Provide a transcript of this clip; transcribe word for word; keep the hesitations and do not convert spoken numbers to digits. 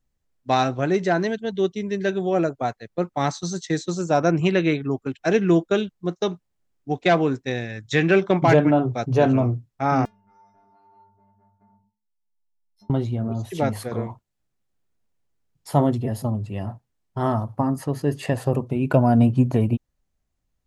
बा- भले ही जाने में तुम्हें दो तीन दिन लगे वो अलग बात है, पर पाँच सौ से छह सौ से ज्यादा नहीं लगेगी लोकल। अरे लोकल मतलब वो क्या बोलते हैं, जनरल कंपार्टमेंट जनरल की बात कर रहा हूँ। जनरल हाँ, समझ गया मैं उस उसकी बात चीज कर रहा को। हूँ। समझ गया समझ गया। हाँ, पाँच सौ से छह सौ रुपये ही कमाने की देरी।